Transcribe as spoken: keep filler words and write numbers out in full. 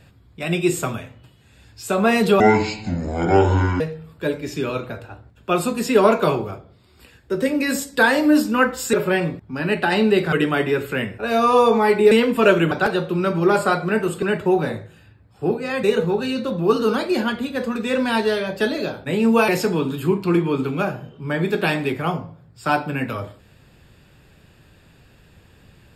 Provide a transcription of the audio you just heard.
यानी कि समय समय जो तुम्हारा है कल किसी और का था, परसों किसी और का होगा। The thing is, time is not friend. मैंने टाइम देखा my dear friend. अरे ओ my dear, same for everybody. जब तुमने बोला सात मिनट उसके मिनट हो गए, हो गया देर हो गई है तो बोल दो ना कि हाँ ठीक है थोड़ी देर में आ जाएगा, चलेगा। नहीं हुआ कैसे बोल दो, झूठ थोड़ी बोल दूंगा। मैं भी तो टाइम देख रहा हूँ, सात मिनट और।